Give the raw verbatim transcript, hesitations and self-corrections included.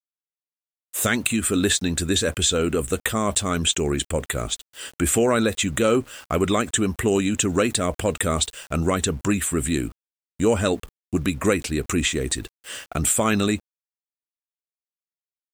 Thank you for listening to this episode of the Car Time Stories podcast. Before I let you go, I would like to implore you to rate our podcast and write a brief review. Your help would be greatly appreciated. And finally,